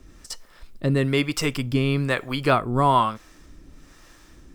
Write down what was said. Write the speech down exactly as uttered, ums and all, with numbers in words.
and then maybe take a game that we got wrong